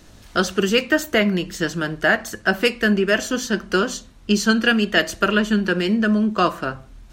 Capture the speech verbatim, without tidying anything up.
Els projectes tècnics esmentats afecten diversos sectors i són tramitats per l'Ajuntament de Moncofa.